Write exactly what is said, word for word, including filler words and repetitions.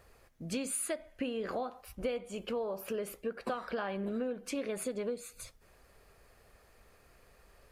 dix-sept pirates dédicacent le spectacle à une multirécidiviste.